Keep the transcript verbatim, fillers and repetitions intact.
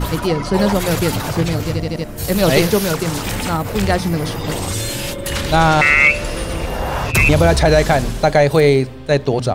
没电，所以那时候没有电，所以没有电电电电，哎没有电就没有电，那不应该是那个时候。那你要不要猜猜看，大概会在多早？